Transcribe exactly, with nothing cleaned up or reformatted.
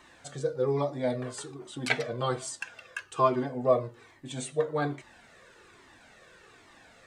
because they're all at the end, so, so we can get a nice tidy little run. It's just when